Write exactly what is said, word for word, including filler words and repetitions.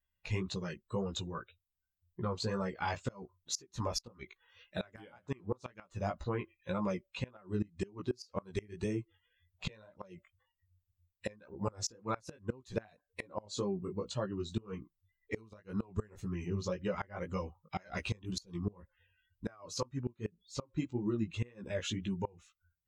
came to like going to work. You know what I'm saying? Like I felt sick to my stomach. And I got, yeah. I think once I got to that point and I'm like, can I really deal with this on a day to day? Can I like, and when I said, when I said no to that, and also with what Target was doing, it was like a no brainer for me. It was like, yo, I gotta go. I, I can't do this anymore. Now, some people can, some people really can actually do both.